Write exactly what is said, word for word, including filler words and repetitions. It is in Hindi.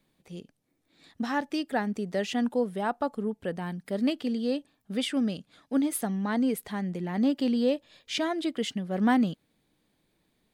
थे। भारतीय क्रांति दर्शन को व्यापक रूप प्रदान करने के लिए, विश्व में उन्हें सम्मानीय स्थान दिलाने के लिए श्यामजी कृष्ण वर्मा ने